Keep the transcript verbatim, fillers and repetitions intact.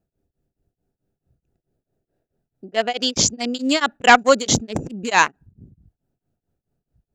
Говоришь на меня, проводишь на себя.